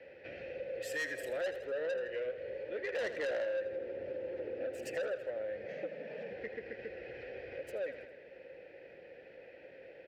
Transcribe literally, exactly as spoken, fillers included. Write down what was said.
You saved his life, bro. There we go. Look at that guy. That's terrifying. That's like...